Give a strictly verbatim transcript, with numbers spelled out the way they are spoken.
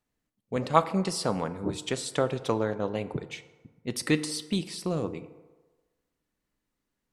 When talking to someone who has just started to learn a language, it's good to speak slowly.